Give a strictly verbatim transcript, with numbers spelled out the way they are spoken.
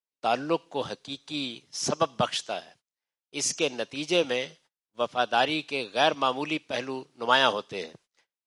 ताल्लुक़ को हकीकी सबब बख्शता है। इसके नतीजे में वफादारी के गैर मामूली पहलू नुमायां होते हैं।